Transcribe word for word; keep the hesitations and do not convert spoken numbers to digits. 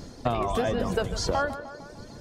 Oh, this I is don't the think so.